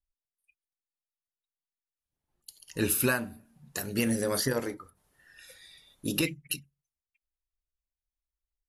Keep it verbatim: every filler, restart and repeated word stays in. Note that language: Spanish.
El flan también es demasiado rico. ¿Y qué, qué-